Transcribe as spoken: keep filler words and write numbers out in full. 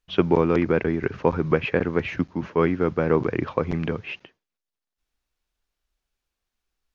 شانس بالایی برای رفاه بشر و شکوفایی و برابری خواهیم داشت.